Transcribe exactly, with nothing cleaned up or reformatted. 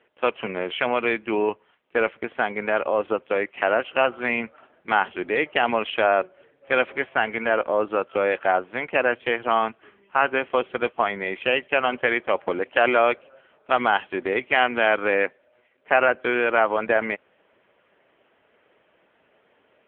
تا تونه. شماره دو ترافیک سنگین در آزادراه کرج قزوین محدوده کمالشهر، ترافیک سنگین در آزادراه قزوین کرج تهران حد فاصله پایینه شهید کلانتری تا پل کلاک و محدوده گندره. تردد روان در